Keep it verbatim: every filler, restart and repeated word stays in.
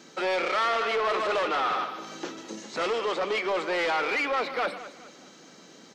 De Radio Barcelona. Saludos amigos de Arribas Castro.